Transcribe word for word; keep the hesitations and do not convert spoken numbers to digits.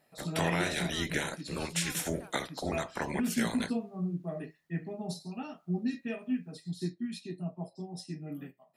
Toraya Liga non ci fu alcuna promozione. Et pendant ce temps-là, on est perdu parce qu'on ne sait plus ce qui est important, ce qui ne l'est pas.